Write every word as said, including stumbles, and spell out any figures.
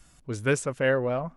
Was this a farewell?